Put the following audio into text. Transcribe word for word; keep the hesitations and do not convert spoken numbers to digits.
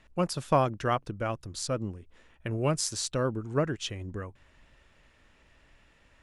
Once a fog dropped about them suddenly, and once the starboard rudder chain broke.